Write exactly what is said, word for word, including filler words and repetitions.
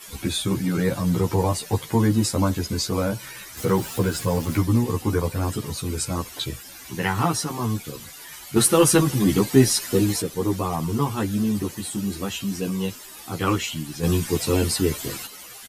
dopisu Jurie Andropova z odpovědi Samantě Smyslové, kterou odeslal v dubnu roku devatenáct set osmdesát tři. Drahá Samanto, dostal jsem tvůj dopis, který se podobá mnoha jiným dopisům z vaší země a dalších zemí po celém světě.